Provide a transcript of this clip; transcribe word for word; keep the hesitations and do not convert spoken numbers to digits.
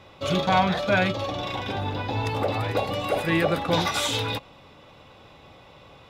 Two pound steak. Three of the cunts.